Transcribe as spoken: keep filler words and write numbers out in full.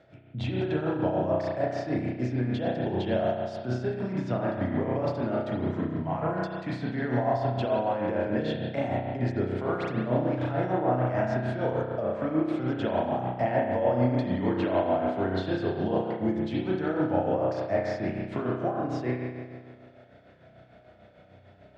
Juvederm Volux X C is an injectable gel specifically designed to be robust enough to improve moderate to severe loss of jawline definition, and it is the first and only hyaluronic acid filler approved for the jawline. Add volume to your jawline for a chiseled look with Juvederm Volux X C for important safety.